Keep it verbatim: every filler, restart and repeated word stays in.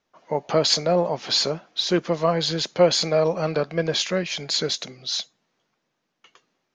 or personnel officer supervises personnel and administration systems.